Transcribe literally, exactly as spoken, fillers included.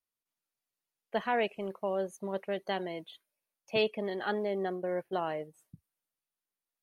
The hurricane caused moderate damage, taken an unknown number of lives.